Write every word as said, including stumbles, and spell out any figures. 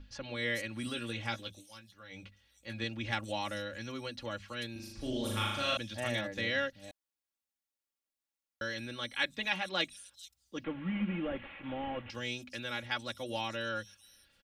somewhere, and we literally had like one drink, and then we had water, and then we went to our friend's pool and hot tub and just hung out there. Yeah. And then like I think I had like like a really like small drink, and then I'd have like a water.